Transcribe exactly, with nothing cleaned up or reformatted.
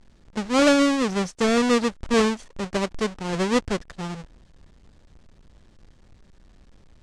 The following is a standard of points adopted by the Whippet Club.